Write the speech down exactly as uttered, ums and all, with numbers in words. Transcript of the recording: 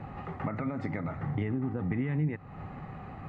மட்டனா சிக்கனா? எது கொடுத்தா? பிரியாணி